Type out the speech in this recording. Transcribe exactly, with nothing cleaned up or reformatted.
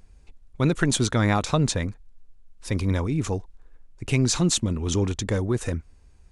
When the prince was going out hunting, thinking no evil, the king's huntsman was ordered to go with him.